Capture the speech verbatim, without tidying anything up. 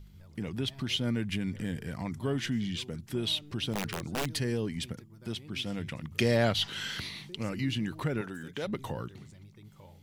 you know, this percentage in, in on groceries, you spent this percentage on retail, you spent this percentage on gas, uh, using your credit or your debit card.